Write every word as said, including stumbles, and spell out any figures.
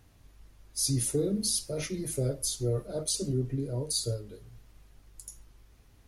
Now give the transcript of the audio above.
The film's special effects were absolutely outstanding.